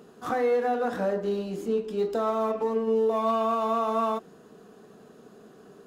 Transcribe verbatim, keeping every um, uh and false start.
خير الحديث كتاب الله